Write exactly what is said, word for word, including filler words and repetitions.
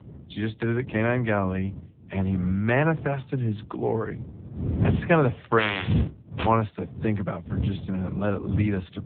Jesus did it at Cana in Galilee, and he manifested his glory. That's kind of the phrase I want us to think about for just a minute and let it lead us to